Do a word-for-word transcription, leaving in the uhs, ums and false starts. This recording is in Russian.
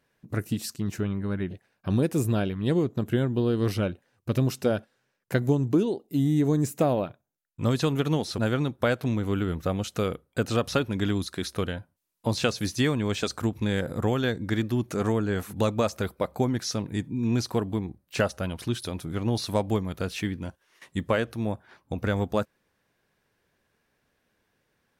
практически ничего не говорили. А мы это знали. Мне бы, вот, например, было его жаль. Потому что как бы он был, и его не стало. Но ведь он вернулся. Наверное, поэтому мы его любим. Потому что это же абсолютно голливудская история. Он сейчас везде, у него сейчас крупные роли, грядут роли в блокбастерах по комиксам, и мы скоро будем часто о нем слышать. Он вернулся в обойму, это очевидно. И поэтому он прям воплотил.